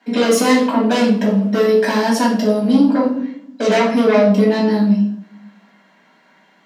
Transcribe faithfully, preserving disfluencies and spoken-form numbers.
La iglesia del convento, dedicada a Santo Domingo, era ojival de una nave.